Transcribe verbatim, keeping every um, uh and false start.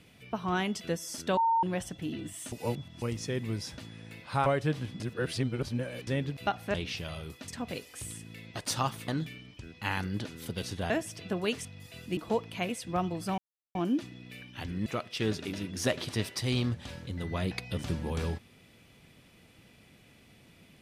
behind the stolen recipes. Well, what he said was quoted, represented, but for a show topics. A tough one, and for the today. First, the week's the court case rumbles on. And structures its executive team in the wake of the royal